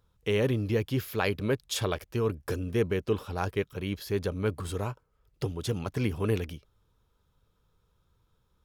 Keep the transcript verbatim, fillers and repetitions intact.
Year India کی flight میں چھلکتے اور گندے بیت الخلاء کے قریب سے جب میں گزرا تو مجھے متلی ہونے لگی۔